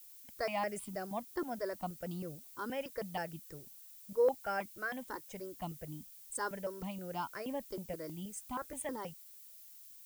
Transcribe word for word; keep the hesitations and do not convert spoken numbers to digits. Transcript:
ತಯಾರಿಸಿದ ಮೊಟ್ಟಮೊದಲ ಕಂಪನಿಯು ಅಮೆರಿಕದ್ದಾಗಿತ್ತು. ಗೋ-ಕಾರ್ಟ್ ಮ್ಯಾನುಫ್ಯಾಕ್ಚರಿಂಗ್ ಕಂಪನಿ ಸಾವಿರದ ಒಂಬೈನೂರ ಐವತ್ತೆಂಟರಲ್ಲಿ ಸ್ಥಾಪಿಸಲಾಯಿತು.